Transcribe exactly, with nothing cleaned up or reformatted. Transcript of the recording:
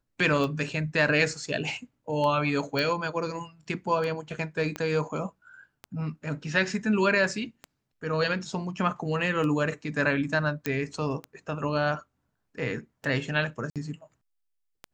pero de gente a redes sociales o a videojuegos. Me acuerdo que en un tiempo había mucha gente adicta a videojuegos. Mm, eh, Quizás existen lugares así, pero obviamente son mucho más comunes los lugares que te rehabilitan ante estos, estas drogas eh, tradicionales, por así decirlo.